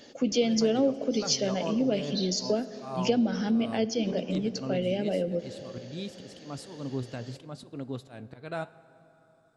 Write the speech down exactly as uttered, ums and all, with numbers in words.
kugenzura no gukurikirana iyubahirizwa ry'amahame agenga imyitwarire y'abayobozi.